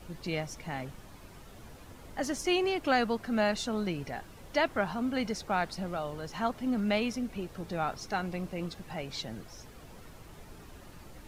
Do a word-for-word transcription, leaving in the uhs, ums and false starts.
with G S K. As a senior global commercial leader, Deborah humbly describes her role as helping amazing people do outstanding things for patients.